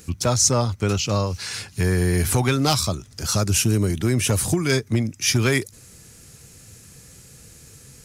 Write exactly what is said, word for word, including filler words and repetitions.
טסה, בין השאר פוגל נחל, אחד השירים הידועים שהפכו למין שירי